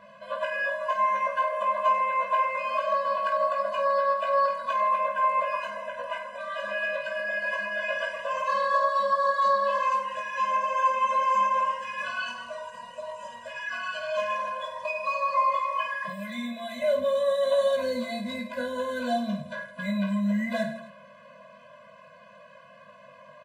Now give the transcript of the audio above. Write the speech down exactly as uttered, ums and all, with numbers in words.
எதிர்காலம்